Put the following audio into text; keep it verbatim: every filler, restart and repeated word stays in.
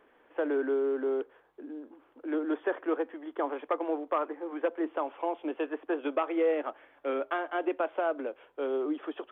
ça le le le, le, le cercle républicain. Enfin, je ne sais pas comment vous parlez, vous appelez ça en France, mais cette espèce de barrière euh, indépassable euh, où il faut surtout